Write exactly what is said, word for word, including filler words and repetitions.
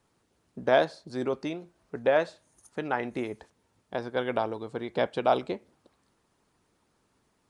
Dash zero तीन फिर dash फिर नाइन्टी एट ऐसे करके डालोगे। फिर ये कैप्चा डाल के